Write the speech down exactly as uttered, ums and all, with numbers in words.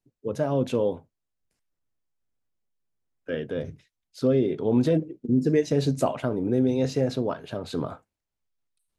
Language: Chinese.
我在澳洲，对对，所以我们这你们这边现在是早上，你们那边应该现在是晚上是吗？